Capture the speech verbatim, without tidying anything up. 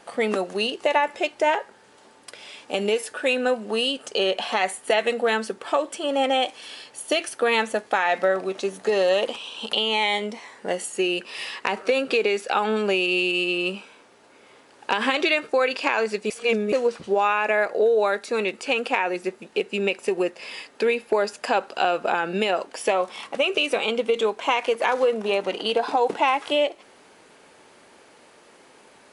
cream of wheat that I picked up. And this cream of wheat, it has seven grams of protein in it, six grams of fiber, which is good. And let's see, I think it is only one hundred forty calories if you mix it with water, or two hundred ten calories if you, if you mix it with three-fourths cup of uh, milk. So I think these are individual packets. I wouldn't be able to eat a whole packet.